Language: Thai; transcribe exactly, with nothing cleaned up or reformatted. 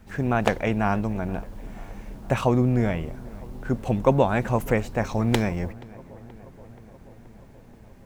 ขึ้นมาจากไอ้น้ำตรงนั้นอะแต่เขาดูเหนื่อยอะคือผมก็บอกให้เขาเฟรชแต่เขาเหนื่อย